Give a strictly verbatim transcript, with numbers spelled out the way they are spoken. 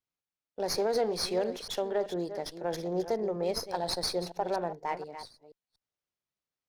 Les seves emissions són gratuïtes però es limiten només a les sessions parlamentàries.